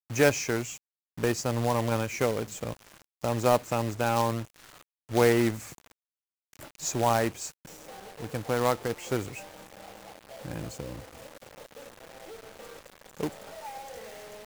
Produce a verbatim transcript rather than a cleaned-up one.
gestures based on what I'm going to show it. So thumbs up, thumbs down, wave, swipes. We can play rock, paper, scissors. And so, oh.